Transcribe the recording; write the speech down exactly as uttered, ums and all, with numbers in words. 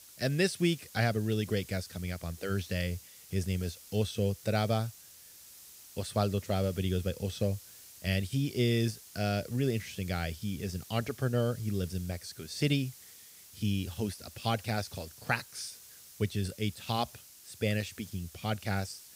And this week, I have a really great guest coming up on Thursday. His name is Oso Traba, Osvaldo Traba, but he goes by Oso. And he is a really interesting guy. He is an entrepreneur. He lives in Mexico City. He hosts a podcast called Cracks, which is a top Spanish-speaking podcast